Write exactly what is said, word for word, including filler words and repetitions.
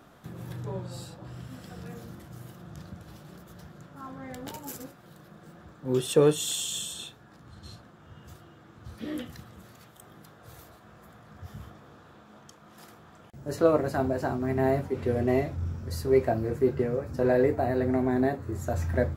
Usos. Wis lur sampai samene videone wis suwe kanggo video. Jalali tak elingno maneh di subscribe.